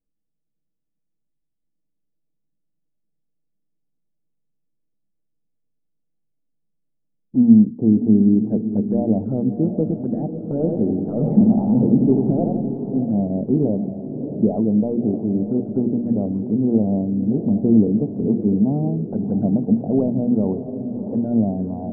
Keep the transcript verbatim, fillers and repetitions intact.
Ừm, thì thì thật thật ra là hôm trước có cái tin áp thấp tới thì ở ảnh hưởng chung hết, nhưng mà ý là dạo gần đây thì thì tôi tôi tôi nghe đồn, kiểu như là, nhà nước mình thương lượng các kiểu thì nó tình tình hình nó cũng khả quan hơn rồi, cho nên là là